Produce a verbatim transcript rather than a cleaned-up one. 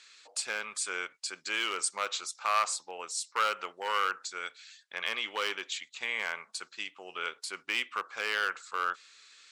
tend to, to do as much as possible is spread the word to in any way that you can to people to, to be prepared for